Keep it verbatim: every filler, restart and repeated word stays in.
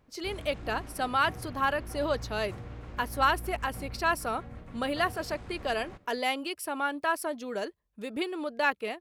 Michelin एकटा समाज सुधारक सेहो छथि आ स्वास्थ्य आ शिक्षा सँ महिला सशक्तिकरण आ लैंगिक समानता सँ जुड़ल विभिन्न मुद्दाकेँ